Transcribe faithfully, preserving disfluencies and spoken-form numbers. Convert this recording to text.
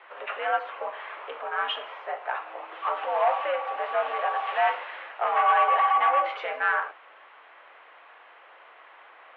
prilasku i ponašati se tako. A to opet, bez obzira na sve, ne utiče na